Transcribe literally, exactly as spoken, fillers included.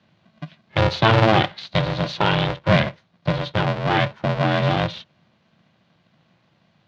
In some wax, this is a silent breath. This is no word for word loss.